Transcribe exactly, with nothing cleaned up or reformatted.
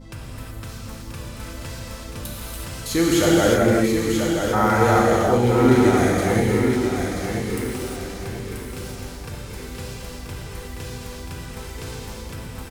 Ṣéhù Ṣàgárí ààrẹ àkọ́kọ́ ní orílẹ̀-èdè Nàìjíríà.